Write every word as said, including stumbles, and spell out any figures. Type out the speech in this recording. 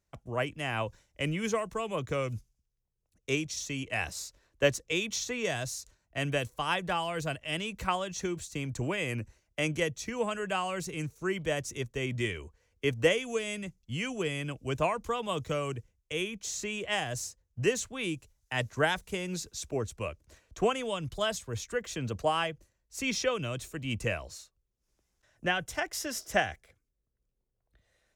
right now and use our promo code H C S. That's H C S, and bet five dollars on any college hoops team to win and get two hundred dollars in free bets if they do. If they win, you win with our promo code H C S this week at DraftKings Sportsbook. twenty-one plus restrictions apply. See show notes for details. Now, Texas Tech.